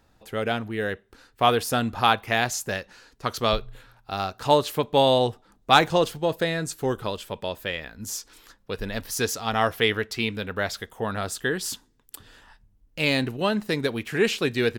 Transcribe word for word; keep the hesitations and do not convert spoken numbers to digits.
Throwdown. We are a father-son podcast that talks about uh, college football by college football fans for college football fans, with an emphasis on our favorite team, the Nebraska Cornhuskers. And one thing that we traditionally do at the